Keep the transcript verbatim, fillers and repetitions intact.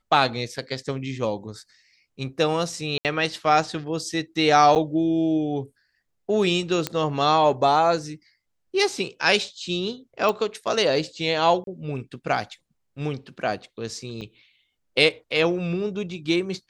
paga essa questão de jogos. Então, assim, é mais fácil você ter algo, o Windows normal, base. E assim, a Steam, é o que eu te falei, a Steam é algo muito prático, muito prático, assim, é, é um mundo de games